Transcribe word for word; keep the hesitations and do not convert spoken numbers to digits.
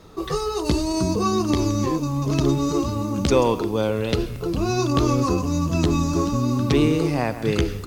Don't worry, be happy.